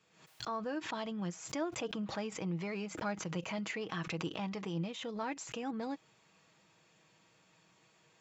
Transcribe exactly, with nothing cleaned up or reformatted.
Although fighting was still taking place in various parts of the country after the end of the initial large-scale military